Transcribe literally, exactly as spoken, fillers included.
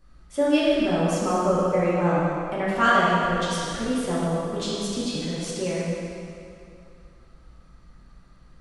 Sylvia could row a small boat very well, and her father had purchased a pretty sailboat which he was teaching her to steer.